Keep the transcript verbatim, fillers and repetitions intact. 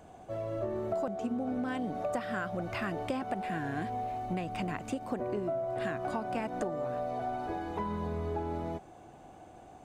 คนที่มุ่งมั่นจะหาหนทางแก้ปัญหาในขณะที่คนอื่นหาข้อแก้ตัว